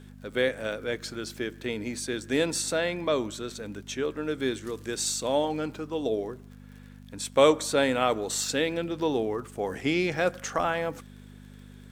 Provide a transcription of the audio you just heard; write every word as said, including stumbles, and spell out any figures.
of Exodus fifteen. He says, "Then sang Moses and the children of Israel this song unto the Lord, and spoke, saying, I will sing unto the Lord, for he hath triumphed